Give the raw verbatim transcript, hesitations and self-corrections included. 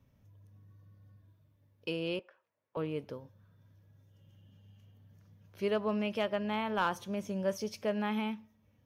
एक और ये दो। फिर अब हमें क्या करना है, लास्ट में सिंगल स्टिच करना है।